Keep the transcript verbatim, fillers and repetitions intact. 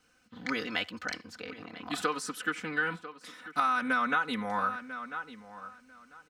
really making print and skating anymore. You still have a subscription, Graham? Uh, no, not anymore. Uh, no, not anymore.